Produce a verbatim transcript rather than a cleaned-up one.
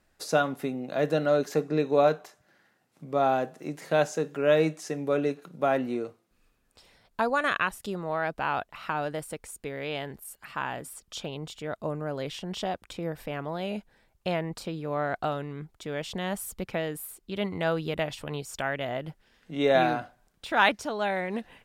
something. I don't know exactly what, but it has a great symbolic value. I want to ask you more about how this experience has changed your own relationship to your family and to your own Jewishness, because you didn't know Yiddish when you started. Yeah. You tried to learn.